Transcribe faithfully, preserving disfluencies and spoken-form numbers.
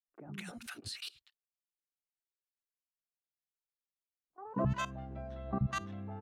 Gern, Gern Verzicht.